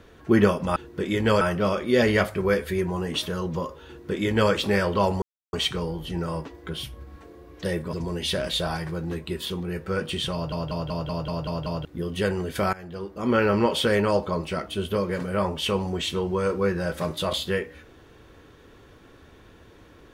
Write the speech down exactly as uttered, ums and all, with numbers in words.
We don't mind, but you know, I know, yeah, you have to wait for your money still, but but you know it's nailed on with schools, you know, because they've got the money set aside when they give somebody a purchase order, order, order, order, order, order, order. You'll generally find, I mean, I'm not saying all contractors, don't get me wrong, some we still work with, they're fantastic.